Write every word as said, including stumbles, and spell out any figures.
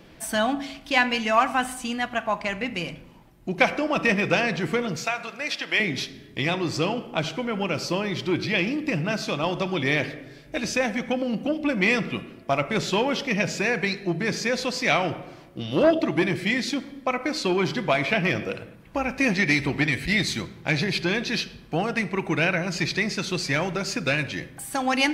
que é a melhor vacina para qualquer bebê. O cartão maternidade foi lançado neste mês, em alusão às comemorações do Dia Internacional da Mulher. Ele serve como um complemento para pessoas que recebem o B C Social, um outro benefício para pessoas de baixa renda. Para ter direito ao benefício, as gestantes podem procurar a assistência social da cidade. São orientações